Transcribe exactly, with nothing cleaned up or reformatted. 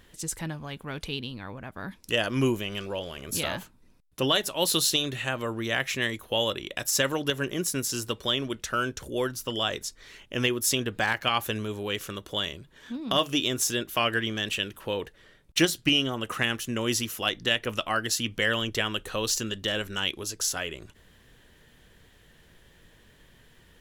It's just kind of like rotating or whatever. Yeah, moving and rolling and stuff. Yeah. The lights also seem to have a reactionary quality. At several different instances, the plane would turn towards the lights, and they would seem to back off and move away from the plane. Hmm. Of the incident, Fogarty mentioned, quote, "Just being on the cramped, noisy flight deck of the Argosy barreling down the coast in the dead of night was exciting."